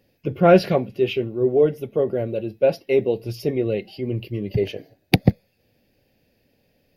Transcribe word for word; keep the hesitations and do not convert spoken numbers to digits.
The prize competition rewards the program that is best able to simulate human communication.